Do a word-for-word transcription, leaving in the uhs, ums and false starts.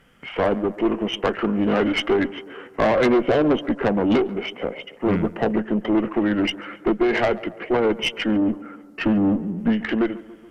side of the political spectrum in the United States. Uh, and it's almost become a litmus test for mm. Republican political leaders that they had to pledge to to be committed